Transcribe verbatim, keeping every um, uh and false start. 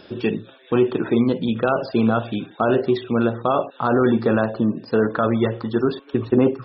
walitti dhufeenya dhiigaa seenaa fi haala teessuma lafaa haala waliigalaatiin sadarkaa biyyaatti jirus cimsinee